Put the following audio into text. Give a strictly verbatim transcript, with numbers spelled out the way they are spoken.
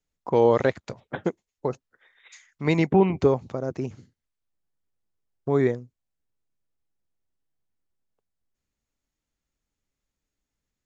Correcto. Pues, mini punto para ti. Muy bien.